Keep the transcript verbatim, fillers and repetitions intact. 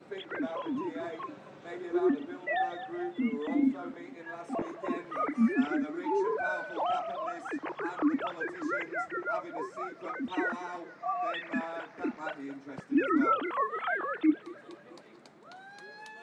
think about the G A, maybe about the Bilderberg group who were also meeting last weekend, uh, the rich and powerful capitalists and the politicians having a secret powwow, then uh, that might be interesting as well.